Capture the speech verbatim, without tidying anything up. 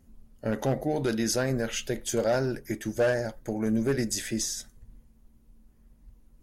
Un concours de design architectural est ouvert pour le nouvel édifice.